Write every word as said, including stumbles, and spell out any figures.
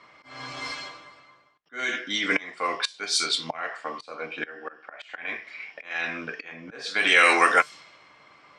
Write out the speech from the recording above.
Good evening, folks. This is Mark from Southern Tier WordPress Training, and in this video we're going to